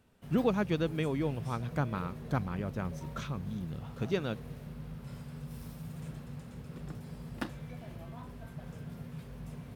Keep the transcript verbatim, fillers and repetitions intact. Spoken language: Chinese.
如果他觉得没有用的话，他干嘛干嘛要这样子抗议呢？可见呢，